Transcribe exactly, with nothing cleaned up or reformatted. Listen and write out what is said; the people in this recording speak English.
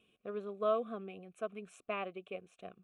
There was a low humming, and something spatted against him.